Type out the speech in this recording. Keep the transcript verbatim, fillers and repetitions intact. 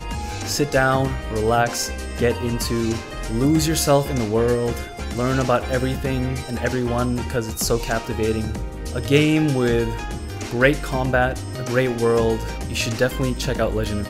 Sit down, relax, get into, lose yourself in the world, learn about everything and everyone because it's so captivating. A game with great combat, a great world. You should definitely check out Legend of